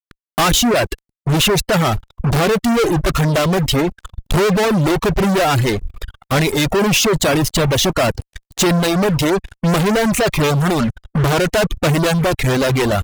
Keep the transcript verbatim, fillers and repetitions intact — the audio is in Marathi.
आशियात विशेषतः भारतीय उपखंडामध्ये थ्रोबॉल लोकप्रिय आहे आणि एकोणीसशे चाळीसच्या दशकात चेन्नईमध्ये महिलांचा खेळ म्हणून भारतात पहिल्यांदा खेळला गेला.